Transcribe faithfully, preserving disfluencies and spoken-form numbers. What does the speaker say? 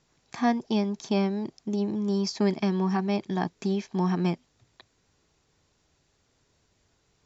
Tan Ean Kiam, Lim Nee Soon and Mohamed Latiff Mohamed.